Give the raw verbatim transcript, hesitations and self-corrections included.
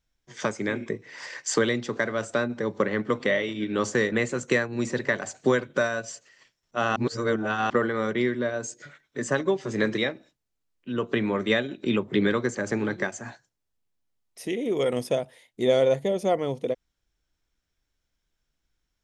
Fascinante. Suelen chocar bastante, o por ejemplo que hay, no sé, mesas quedan muy cerca de las puertas, ah, no sé, la problema de abrirlas. Es algo fascinante ya. Lo primordial y lo primero que se hace en una casa. Sí, bueno, o sea, y la verdad es que, o sea, me gustaría